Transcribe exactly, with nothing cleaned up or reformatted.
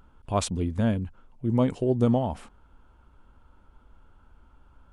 Possibly then, we might hold them off.